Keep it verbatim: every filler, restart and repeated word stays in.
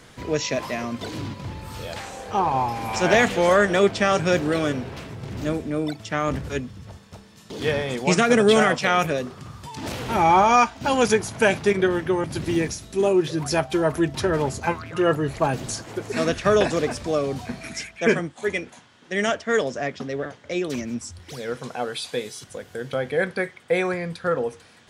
was shut down. Yeah. Aww. So therefore, no childhood ruin. No, no childhood. Yay! He's not gonna ruin childhood. our childhood. Ah, I was expecting there were going to be explosions after every turtles, after every fight. No, the turtles would explode. They're from freaking. They're not turtles, actually. They were aliens. They were from outer space. It's like they're gigantic alien turtles.